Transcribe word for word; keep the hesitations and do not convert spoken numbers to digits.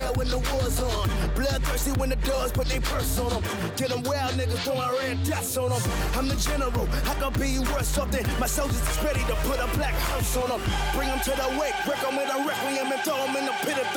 when the war's on. Bloodthirsty when the dogs put their purse on them. Get them wild niggas throwing red dots on them. I'm the general, I could be worth something. My soldiers is ready to put a black house on them. Bring them to the wake, wreck them with a requiem and throw them in the pit of